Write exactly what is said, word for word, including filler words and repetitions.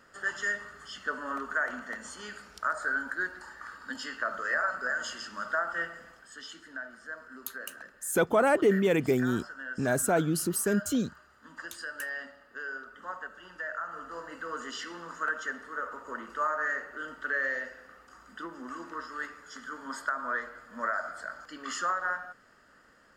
Și că vom lucra intensiv, astfel încât în circa doi ani, doi ani și jumătate să și finalizăm lucrările. Sakwara da miyar ganye na sa Yusuf Santi. Încât să ne uh, poată prinde anul două mii douăzeci și unu fără centură ocolitoare între drumul Lugojului și drumul Stamorei Moravița. Timișoara